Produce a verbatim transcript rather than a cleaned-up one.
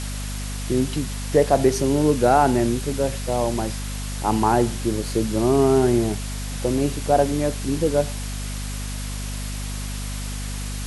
Tem que ter a cabeça no lugar, né? Nunca gastar o mais, a mais do que você ganha. Também se o cara ganha trinta, gasta